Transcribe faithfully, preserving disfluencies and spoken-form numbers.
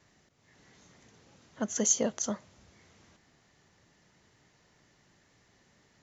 отсоси хуцо